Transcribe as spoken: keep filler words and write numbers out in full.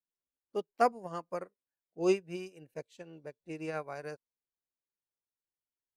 तो तब वहाँ पर कोई भी इन्फेक्शन, बैक्टीरिया, वायरस